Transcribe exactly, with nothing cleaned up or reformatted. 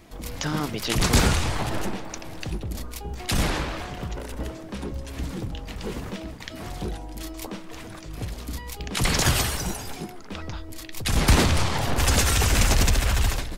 Putain, mais t'as une